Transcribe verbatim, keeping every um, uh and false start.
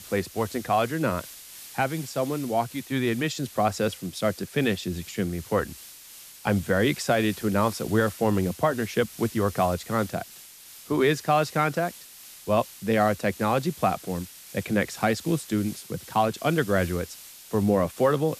play sports in college or not, having someone walk you through the admissions process from start to finish is extremely important. I'm very excited to announce that we are forming a partnership with Your College Contact. Who is College Contact? Well, they are a technology platform that connects high school students with college undergraduates for more affordable